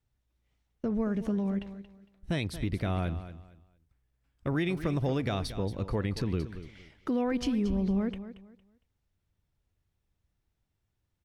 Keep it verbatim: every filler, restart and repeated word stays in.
The word of the Lord. Thanks be to God. A reading from the Holy Gospel according to Luke. Glory to you, O Lord.